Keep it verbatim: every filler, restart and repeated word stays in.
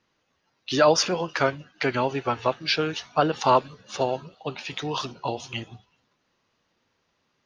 Die Ausführung kann, genau wie beim Wappenschild, alle Farben, Formen und Figuren aufnehmen.